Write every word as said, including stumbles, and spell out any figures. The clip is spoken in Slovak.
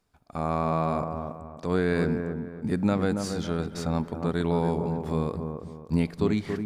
A to je jedna vec, že sa nám podarilo v niektorých